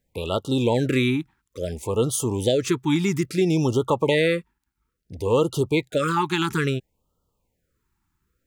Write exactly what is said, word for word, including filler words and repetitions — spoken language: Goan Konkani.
होटॅलांतली लॉन्ड्री कॉन्फरन्स सुरू जावचे पयलीं दितली न्ही म्हजे कपडे? दर खेपे कळाव केला तांणी.